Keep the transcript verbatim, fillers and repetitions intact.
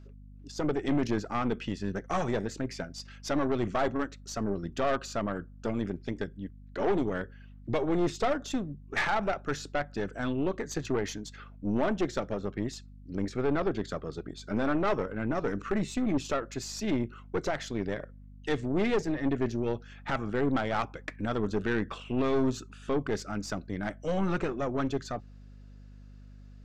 some of the images on the pieces, like, oh yeah, this makes sense. Some are really vibrant, some are really dark, some are don't even think that you go anywhere. But when you start to have that perspective and look at situations, one jigsaw puzzle piece links with another jigsaw puzzle piece, and then another and another, and pretty soon you start to see what's actually there. If we as an individual have a very myopic, in other words, a very close focus on something, I only look at one jigsaw